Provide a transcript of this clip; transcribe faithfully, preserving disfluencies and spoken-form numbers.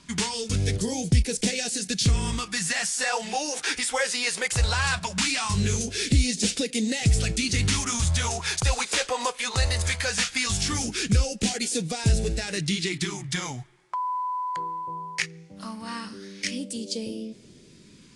Roll with the groove because chaos is the charm of his S L move. He swears he is mixing live, but we all knew he is just clicking next like D J Doo-Doos do. Still we tip him a few linens because it feels true. No party survives without a D J Doo-Doo. Oh wow, hey D J.